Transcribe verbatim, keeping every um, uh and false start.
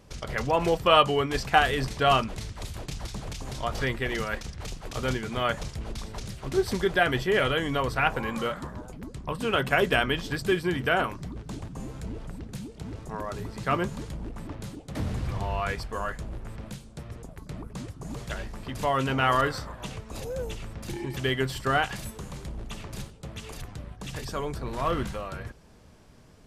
Okay, one more furball and this cat is done. I think, anyway. I don't even know. I'm doing some good damage here. I don't even know what's happening, but I was doing okay damage. This dude's nearly down. Alrighty, is he coming? Nice, bro. Okay, keep firing them arrows. Seems to be a good strat. It takes so long to load, though.